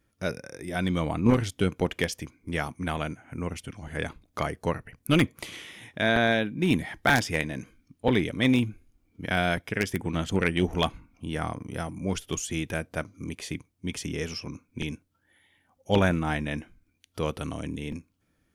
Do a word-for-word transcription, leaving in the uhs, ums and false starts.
ja nimenomaan nuorisotyön podcasti, ja minä olen nuorisotyön ohjaaja Kai Korpi. No niin, äh, niin, pääsiäinen oli ja meni, äh, kristikunnan suuri juhla, ja, ja muistutus siitä, että miksi, miksi Jeesus on niin olennainen tuota noin, niin,